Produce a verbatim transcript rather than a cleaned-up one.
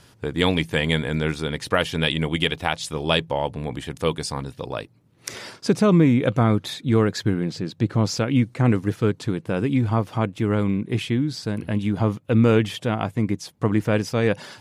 the, the only thing. And, and there's an expression that, you know, we get attached to the light bulb and what we should focus on is the light. So tell me about your experiences, because uh, you kind of referred to it there, that you have had your own issues and, and you have emerged, uh, I think it's probably fair to say, a,